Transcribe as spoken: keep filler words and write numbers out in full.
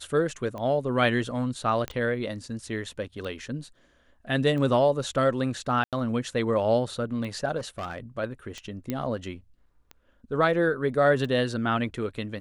first with all the writer's own solitary and sincere speculations, and then with all the startling style in which they were all suddenly satisfied by the Christian theology. The writer regards it as amounting to a convincing